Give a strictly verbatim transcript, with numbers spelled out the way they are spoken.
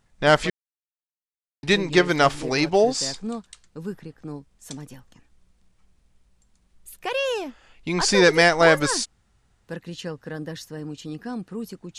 Now, if you didn't give enough labels, you can see that MATLAB is